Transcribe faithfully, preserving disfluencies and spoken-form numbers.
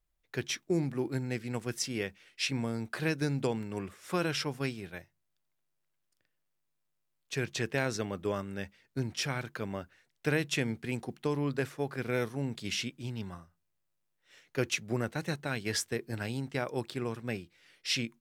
căci umblu în nevinovăție și mă încred în Domnul fără șovăire. Cercetează-mă, Doamne, încearcă-mă, trece-mi prin cuptorul de foc rărunchii și inima. Căci bunătatea Ta este înaintea ochilor mei și